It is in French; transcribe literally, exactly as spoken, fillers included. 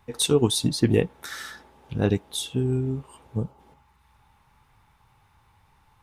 Lecture aussi, c'est bien. La lecture. Ouais.